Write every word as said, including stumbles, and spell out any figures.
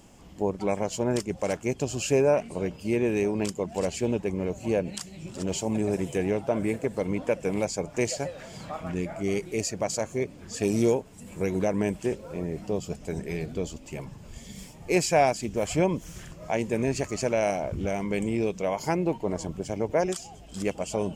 por las razones de que para que esto suceda requiere de una incorporación de tecnología en, en los ómnibus del interior también que permita tener la certeza de que ese pasaje se dio regularmente en todos sus, en todos sus tiempos. Esa situación hay intendencias que ya la, la han venido trabajando con las empresas locales. El día pasado